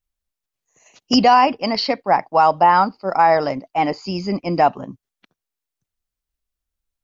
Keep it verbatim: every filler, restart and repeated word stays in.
He died in a shipwreck while bound for Ireland and a season in Dublin.